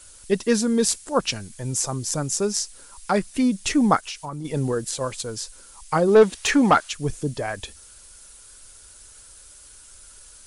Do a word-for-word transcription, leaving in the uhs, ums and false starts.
It is a misfortune in some senses. I feed too much on the inward sources. I live too much with the dead.